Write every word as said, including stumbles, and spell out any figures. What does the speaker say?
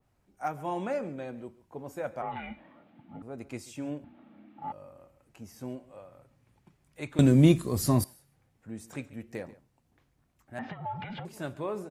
avant même, même de commencer à parler des questions euh, qui sont euh, économiques au sens plus strict du terme, la question qui s'impose,